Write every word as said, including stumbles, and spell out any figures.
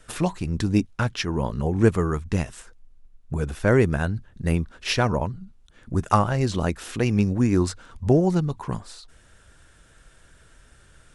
flocking to the Acheron, or River of Death, where the ferryman named Charon, with eyes like flaming wheels, bore them across.